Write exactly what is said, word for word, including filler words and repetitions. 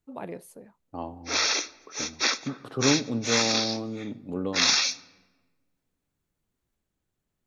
말이었어요. 아, 그래요. 졸음 운전은 물론